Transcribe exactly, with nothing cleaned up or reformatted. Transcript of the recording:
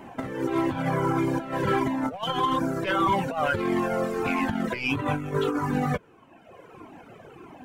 Walk down by the beach.